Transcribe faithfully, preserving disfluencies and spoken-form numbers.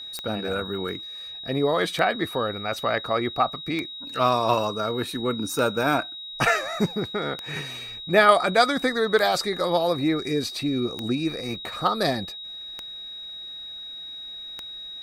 spend it every week. And you always tried before it, and that's why I call you Papa Pete. Oh, I wish you wouldn't have said that. Now, another thing that we've been asking of all of you is to leave a comment